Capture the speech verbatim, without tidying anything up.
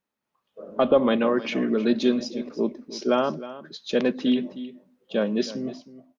Other minority religions include Islam, Christianity, Jainism.